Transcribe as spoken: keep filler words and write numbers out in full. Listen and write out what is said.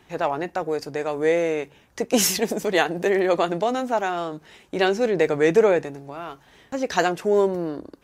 대답 안 했다고 해서 내가 왜 듣기 싫은 소리 안 들으려고 하는 뻔한 사람이란 소리를 내가 왜 들어야 되는 거야. 사실 가장 좋은